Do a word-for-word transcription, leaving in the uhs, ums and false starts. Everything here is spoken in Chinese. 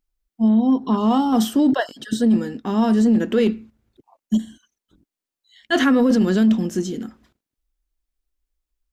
哦哦，苏北就是你们哦，就是你的队，那他们会怎么认同自己呢？